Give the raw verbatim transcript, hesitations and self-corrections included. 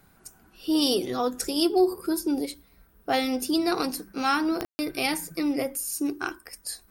He: Laut Drehbuch küssen sich Valentina und Manuel erst im letzten Akt.